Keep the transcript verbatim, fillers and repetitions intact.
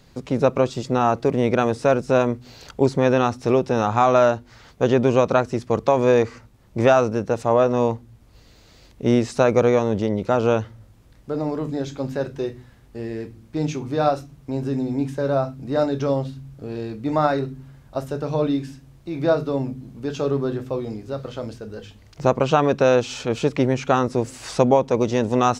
Wszystkich zaprosić na turniej Gramy Sercem, ósmy jedenasty luty na hale. Będzie dużo atrakcji sportowych, gwiazdy T V N-u i z całego rejonu dziennikarze. Będą również koncerty y, pięciu gwiazd, między innymi Mixera, Diany Jones, y, B-Mile, Ascetoholics i gwiazdą wieczoru będzie V-Unit. Zapraszamy serdecznie. Zapraszamy też wszystkich mieszkańców w sobotę o godzinie dwunastej.